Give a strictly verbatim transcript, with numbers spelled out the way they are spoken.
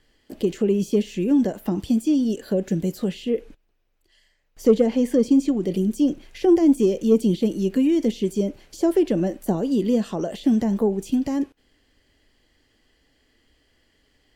给出了一些实用的防骗建议和准备措施。随着黑色星期五的临近，圣诞节也仅剩一个月的时间，消费者们早已列好了圣诞购物清单。